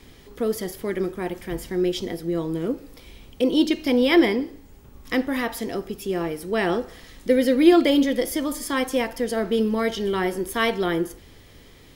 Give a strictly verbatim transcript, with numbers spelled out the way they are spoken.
process for democratic transformation, as we all know. In Egypt and Yemen, and perhaps in O P T I as well, there is a real danger that civil society actors are being marginalized and sidelined